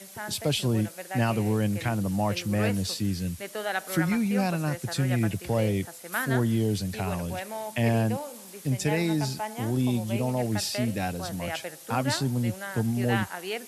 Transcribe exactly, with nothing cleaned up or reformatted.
especially now that we're in kind of the March Madness season. For you, you had an opportunity to play four years in college, and in today's league, you don't always see that as much. Obviously, when you, the more